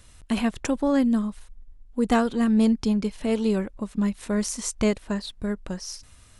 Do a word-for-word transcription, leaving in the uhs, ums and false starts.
I have trouble enough without lamenting the failure of my first steadfast purpose.